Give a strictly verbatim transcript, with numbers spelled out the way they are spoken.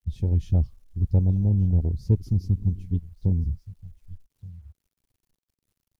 Monsieur Richard, votre amendement numéro sept cent cinquante-huit tombe.